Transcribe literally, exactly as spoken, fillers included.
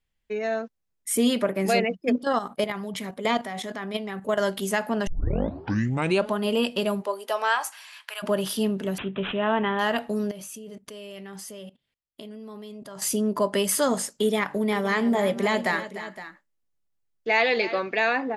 Dios. Sí, porque en su Bueno, es que momento era mucha plata. Yo también me acuerdo, quizás cuando yo primaria, ponele, era un poquito más, pero por ejemplo, si te llegaban a dar un decirte, no sé, en un momento cinco pesos, era una banda de plata. claro, le comprabas la